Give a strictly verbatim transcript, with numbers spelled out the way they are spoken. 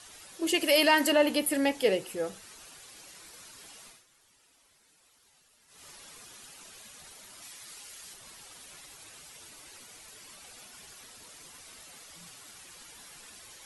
Bu şekilde eğlenceli hale getirmek gerekiyor.